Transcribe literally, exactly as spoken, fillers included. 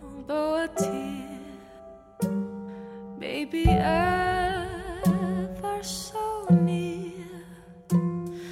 Though a tear may be ever so near,